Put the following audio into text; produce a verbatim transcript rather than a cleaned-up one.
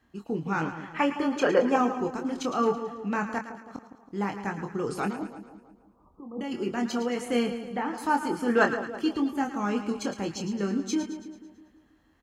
Cái khủng hoảng hay tương trợ lẫn nhau của các nước châu Âu mà càng lại càng bộc lộ rõ nét. Mới đây, Ủy ban châu Âu E C đã xoa dịu dư luận khi tung ra gói cứu trợ tài chính lớn chưa